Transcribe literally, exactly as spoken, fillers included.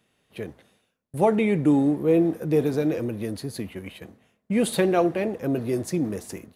What do you do when there is an emergency situation? You send out an emergency message.